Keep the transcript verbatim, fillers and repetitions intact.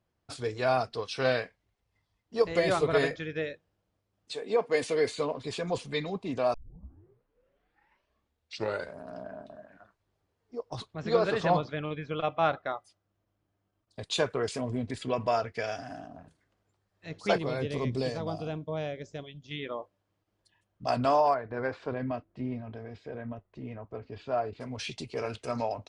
svegliato, cioè io E io penso ancora peggio che, di te. cioè, io penso che, sono- che siamo svenuti dalla... Cioè, io, Ma io secondo adesso te siamo sono... svenuti sulla barca? È certo che siamo venuti sulla barca, eh. E Sai quindi qual vuol è il dire che chissà quanto problema? tempo è che stiamo in giro. Ma no, e deve essere mattino, deve essere mattino, perché sai, siamo usciti che era il tramonto.